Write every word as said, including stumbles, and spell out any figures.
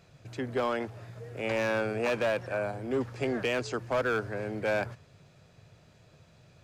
going, and he had that uh, new Ping Dancer putter, and uh,